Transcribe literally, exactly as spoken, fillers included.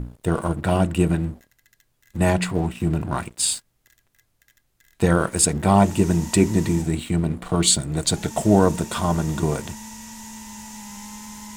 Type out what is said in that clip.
there are God-given natural human rights. There is a God-given dignity to the human person that's at the core of the common good.